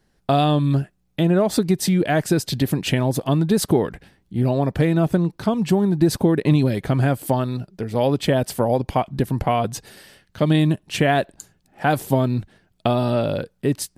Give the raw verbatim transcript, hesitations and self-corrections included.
Um, and it also gets you access to different channels on the Discord. You don't want to pay nothing? Come join the Discord anyway. Come have fun. There's all the chats for all the po- different pods. Come in, chat, have fun. Uh, it's